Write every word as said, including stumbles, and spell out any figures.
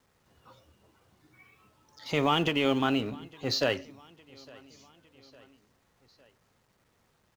He wanted your money, S I.